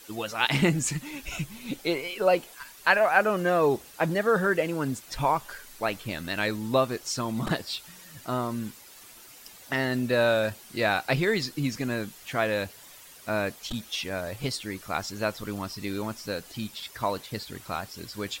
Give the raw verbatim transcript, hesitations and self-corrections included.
was I? it, it, like I don't I don't know. I've never heard anyone talk like him, and I love it so much. Um, and uh, yeah, I hear he's he's gonna try to uh, teach uh, history classes. That's what he wants to do. He wants to teach college history classes, which